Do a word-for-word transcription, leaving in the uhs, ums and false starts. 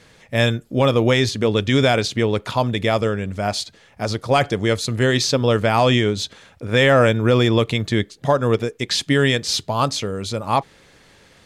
And one of the ways to be able to do that is to be able to come together and invest as a collective. We have some very similar values there and really looking to partner with experienced sponsors and op-